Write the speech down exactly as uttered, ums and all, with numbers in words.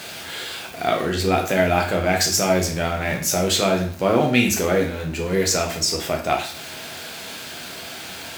uh, or just a their lack of exercise and going out and socialising, by all means go out and enjoy yourself and stuff like that.